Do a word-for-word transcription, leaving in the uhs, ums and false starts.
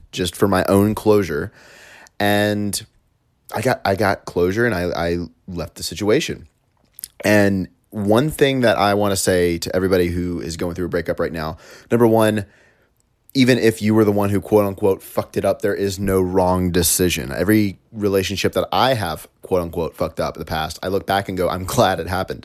just for my own closure. And I got I got closure, and I, I left the situation. And one thing that I want to say to everybody who is going through a breakup right now, number one, even if you were the one who quote unquote fucked it up, there is no wrong decision. Every relationship that I have quote unquote fucked up in the past, I look back and go, I'm glad it happened.